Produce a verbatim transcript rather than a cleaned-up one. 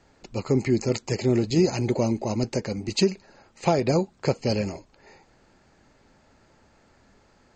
በኮምፒውተር ቴክኖሎጂ አንድ ቋንቋ መጠቀም ቢችል ፋይዳው ከፍ ያለ ነው።